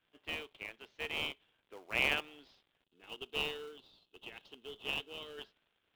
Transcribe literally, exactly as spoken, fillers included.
the two, Kansas City, the Rams, now the Bears, the Jacksonville Jaguars.